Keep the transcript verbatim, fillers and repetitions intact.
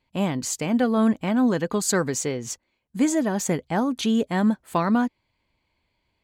and standalone analytical services. Visit us at L G M Pharma.